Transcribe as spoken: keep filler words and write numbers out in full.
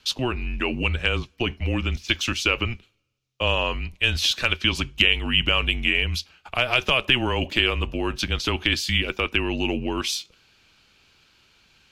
score, and no one has like more than six or seven. Um, and it just kind of feels like gang rebounding games. I, I thought they were okay on the boards against O K C. I thought they were a little worse.